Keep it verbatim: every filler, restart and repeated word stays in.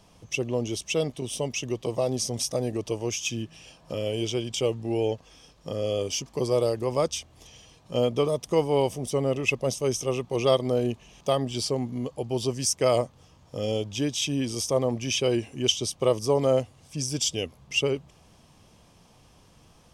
przeglądzie sprzętu, są przygotowani, są w stanie gotowości, jeżeli trzeba było szybko zareagować. Dodatkowo funkcjonariusze Państwowej Straży Pożarnej, tam gdzie są obozowiska dzieci, zostaną dzisiaj jeszcze sprawdzone fizycznie.